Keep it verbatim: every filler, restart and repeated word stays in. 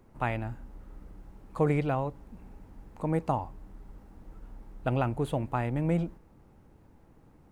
ไปนะเขารีดแล้วก็ไม่ตอบหลังๆกูส่งไปแม่งไม่